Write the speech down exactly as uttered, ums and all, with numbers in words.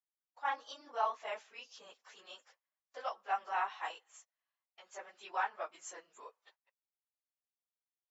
Kuan Yin Welfare Free Clinic, Telok Blangah Heights, and seventy-one Robinson Road.